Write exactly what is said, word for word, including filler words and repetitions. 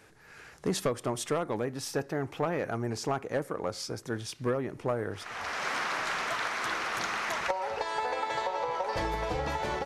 These folks don't struggle. They just sit there and play it. I mean, it's like effortless. They're just brilliant players.